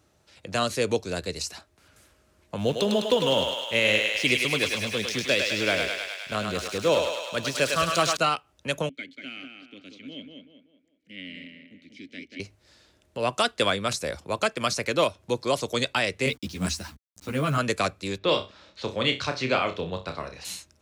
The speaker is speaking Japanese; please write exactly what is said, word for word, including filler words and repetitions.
男性僕だけでした。もともとの、えー、比率もですね、本当にきゅうたいいちぐらいなんですけど、まあ、実際参加した、ね、今回来た人たちも、えー、本当にきゅうたいいち。分かってはいましたよ。分かってましたけど、僕はそこにあえて行きました。それはなんでかっていうと、そこに価値があると思ったからです。